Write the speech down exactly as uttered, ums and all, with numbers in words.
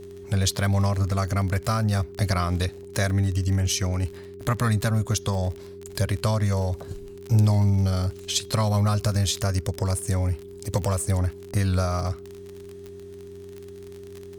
nell'estremo nord della Gran Bretagna, è grande in termini di dimensioni. Proprio all'interno di questo territorio non si trova un'alta densità di popolazioni, di popolazione. Il